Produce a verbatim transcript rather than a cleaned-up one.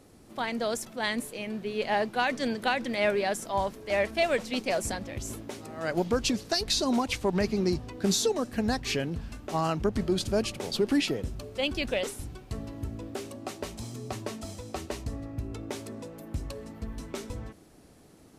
Find those plants in the uh, garden garden areas of their favorite retail centers. All right. Well, Burcu, thanks so much for making the consumer connection on Burpee Boost vegetables. We appreciate it. Thank you, Chris.